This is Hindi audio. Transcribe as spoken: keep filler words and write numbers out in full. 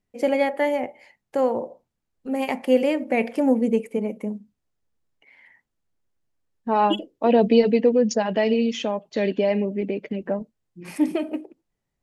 चला जाता है तो मैं अकेले बैठ के मूवी देखती रहती हूँ। हाँ, और अभी अभी तो कुछ ज्यादा ही शौक चढ़ गया है मूवी देखने का।